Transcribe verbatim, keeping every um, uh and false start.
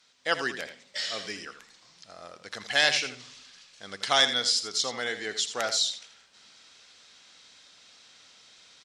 every day of the year. Uh, the compassion and the kindness that so many of you express